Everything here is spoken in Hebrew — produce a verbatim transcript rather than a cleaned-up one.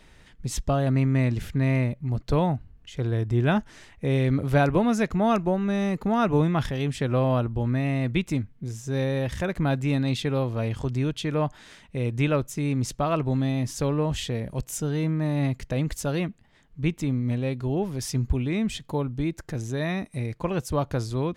מספר ימים לפני מותו של דילה, והאלבום הזה, כמו אלבום, כמו האלבומים האחרים שלו, אלבומי ביטים, זה חלק מה-די אן איי שלו והייחודיות שלו. דילה הוציא מספר אלבומי סולו שעוצרים קטעים קצרים, ביטים מלא גרוב וסימפולים, שכל ביט כזה, כל רצועה כזאת,